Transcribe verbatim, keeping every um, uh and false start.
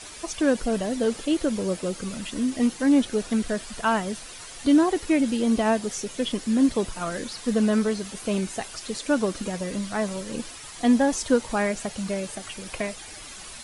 Gasteropoda, though capable of locomotion and furnished with imperfect eyes, do not appear to be endowed with sufficient mental powers for the members of the same sex to struggle together in rivalry, and thus to acquire secondary sexual character.